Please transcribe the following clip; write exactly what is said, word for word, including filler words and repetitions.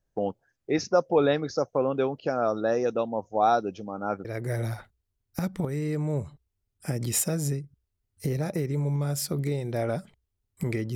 Ponto. Esse da polêmica que você tá falando é um que a Leia dá uma voada de uma nave. Eragala apo emu agisaze era eri mu maaso g'endala ng'egi